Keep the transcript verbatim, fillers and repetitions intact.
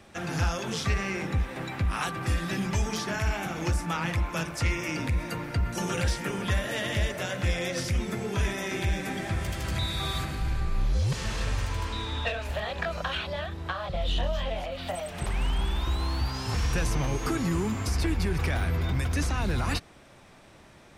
عدل الموجة واسمع البارتي كورش الولاد على الجوال رمضانكم أحلى على جوهرة اف ام. تسمعوا كل يوم استوديو الكان من تسعة للعشرة.